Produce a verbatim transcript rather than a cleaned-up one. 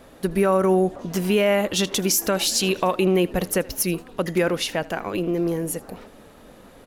odbioru, dwie rzeczywistości o innej percepcji odbioru świata, o innym języku.